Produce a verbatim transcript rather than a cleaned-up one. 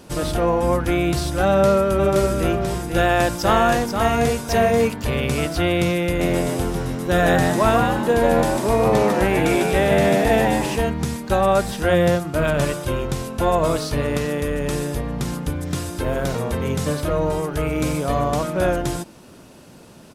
The story slowly, that I may take it in, that wonderful redemption, God's remedy for sin. Tell me the story often,